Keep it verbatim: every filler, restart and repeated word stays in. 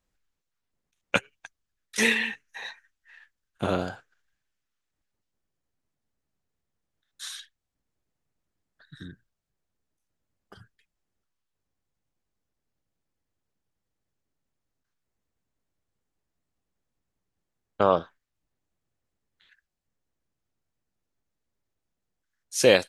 Ah, ah, certo.